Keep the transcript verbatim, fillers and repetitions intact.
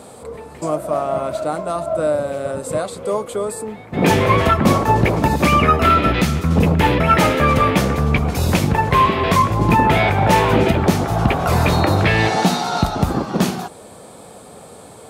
Wir haben auf Standard äh, das erste Tor geschossen.